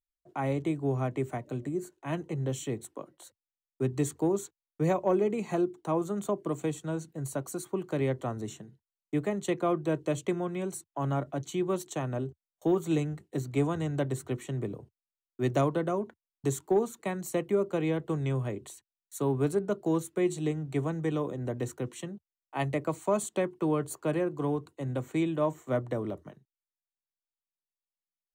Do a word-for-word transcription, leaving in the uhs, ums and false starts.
I I T Guwahati faculties, and industry experts. With this course, we have already helped thousands of professionals in successful career transition. You can check out their testimonials on our Achievers channel, whose link is given in the description below. Without a doubt, this course can set your career to new heights. So visit the course page link given below in the description and take a first step towards career growth in the field of web development.